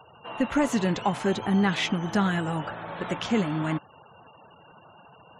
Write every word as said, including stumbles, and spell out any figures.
The president offered a national dialogue, but the killing went